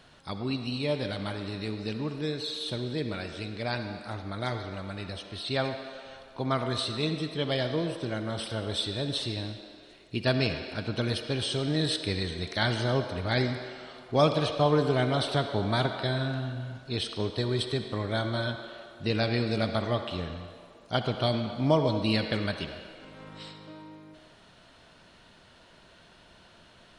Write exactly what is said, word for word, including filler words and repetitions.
Avui dia, de la Mare de Déu de Lourdes, saludem a la gent gran, als malalts d'una manera especial, com als residents i treballadors de la nostra residència, i també a totes les persones que des de casa o treball o altres pobles de la nostra comarca escolteu este programa de la veu de la parròquia. A tothom, molt bon dia pel matí.